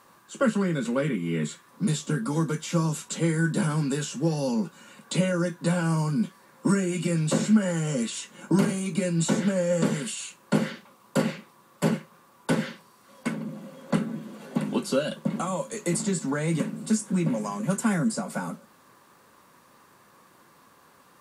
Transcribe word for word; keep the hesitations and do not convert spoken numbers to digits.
especially in his later years. Mister Gorbachev, tear down this wall. Tear it down. Reagan smash. Reagan smash. What's that? Oh, it's just Reagan. Just leave him alone. He'll tire himself out.